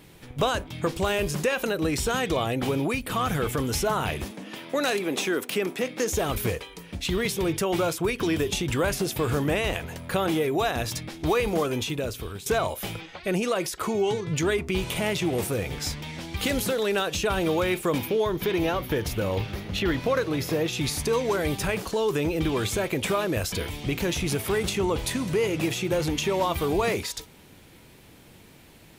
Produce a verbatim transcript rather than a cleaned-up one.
But her plans definitely sidelined when we caught her from the side. We're not even sure if Kim picked this outfit. She recently told Us Weekly that she dresses for her man, Kanye West, way more than she does for herself. And he likes cool, drapey, casual things. Kim's certainly not shying away from form-fitting outfits, though. She reportedly says she's still wearing tight clothing into her second trimester because she's afraid she'll look too big if she doesn't show off her waist.